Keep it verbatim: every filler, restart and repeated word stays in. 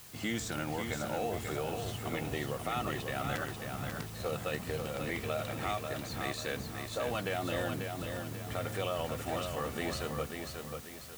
Houston and work in the oil fields, I mean the refineries down there, so that they could uh, meet Latin Hopkins. And he said, so I went down there and tried to fill out all the forms for a visa, but